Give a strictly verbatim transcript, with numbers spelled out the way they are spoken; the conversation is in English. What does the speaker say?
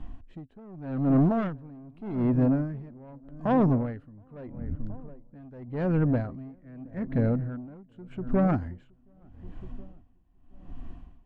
She told them in a marveling key that I had walked all the way from Clayton, from Clayton, and they gathered about me and echoed her notes of surprise.